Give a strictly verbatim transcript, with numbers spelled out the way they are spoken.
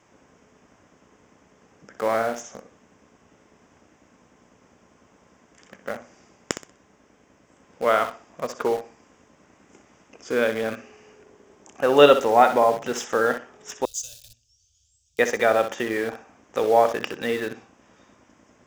the glass. Okay. Wow, that's cool. Let's do that again. It lit up the light bulb just for a split second. I guess it got up to the wattage it needed.